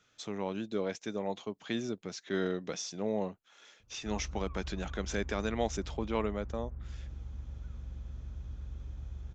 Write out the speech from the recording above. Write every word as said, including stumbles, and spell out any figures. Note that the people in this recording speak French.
aujourd'hui de rester dans l'entreprise parce que bah, sinon, euh, sinon je pourrais pas tenir comme ça éternellement. C'est trop dur le matin.